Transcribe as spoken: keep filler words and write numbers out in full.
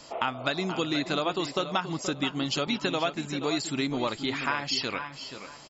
اولین قله تلاوت استاد محمود صدیق منشاوی، تلاوت زیبای سوره مبارکه حشر.